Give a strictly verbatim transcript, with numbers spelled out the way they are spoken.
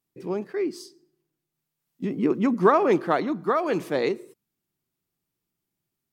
will increase. You, you, you'll grow in Christ. You'll grow in faith.